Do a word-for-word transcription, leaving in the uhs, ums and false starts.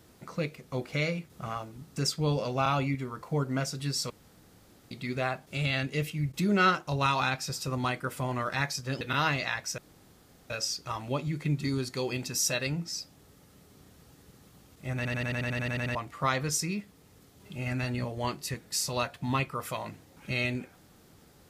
Click OK. Um, this will allow you to record messages, so you do that. And if you do not allow access to the microphone or accidentally deny access, um, what you can do is go into Settings, and then on Privacy, and then you'll want to select Microphone. And